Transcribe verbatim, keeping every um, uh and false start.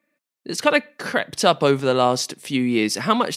it's kind of crept up over the last few years. How much